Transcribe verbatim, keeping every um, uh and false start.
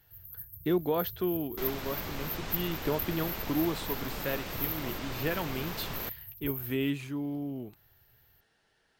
Eu gosto, eu gosto muito de ter uma opinião crua sobre série e filme, e geralmente eu vejo